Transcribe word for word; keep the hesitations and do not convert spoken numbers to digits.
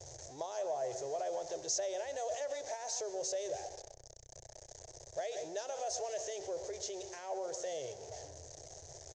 my life and what I want them to say. And I know every pastor will say that. Right? None of us want to think we're preaching our thing.